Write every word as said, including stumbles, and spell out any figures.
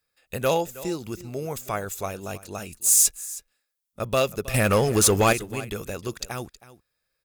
and all filled with more firefly-like lights. Above the panel was a wide window that looked out